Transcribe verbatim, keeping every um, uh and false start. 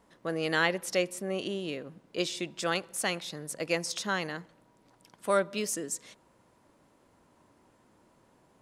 when the United States and the E U issued joint sanctions against China for abuses